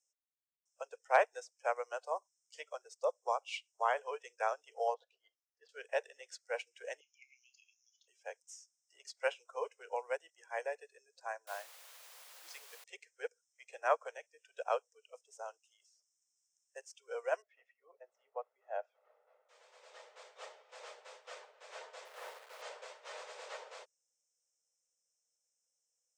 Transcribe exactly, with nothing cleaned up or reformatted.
On the brightness parameter, click on the stopwatch while holding down the Alt key. This will add an expression to any effects. The expression code will already be highlighted in the timeline. Using the pick whip, we can now connect it to the output of the sound keys. Let's do a RAM preview and see what we have.